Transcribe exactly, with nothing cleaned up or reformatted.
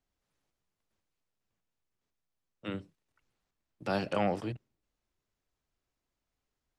Hmm. Bah, en vrai.